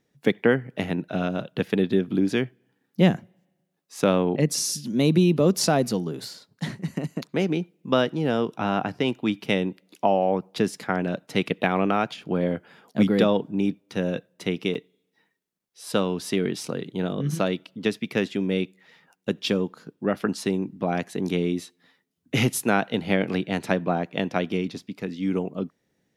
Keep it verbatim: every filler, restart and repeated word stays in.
victor and a definitive loser. Yeah. So it's maybe both sides will lose. Maybe. But, you know, uh, I think we can all just kind of take it down a notch where we Agreed. Don't need to take it so seriously. You know, mm-hmm. It's like just because you make a joke referencing blacks and gays, it's not inherently anti-black, anti-gay just because you don't agree